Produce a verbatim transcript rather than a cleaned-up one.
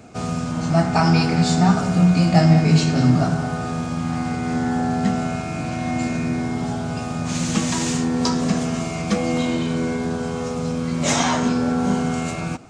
मैं ताम्य कृष्णा तुम तीन ताल में पेश करूंगा।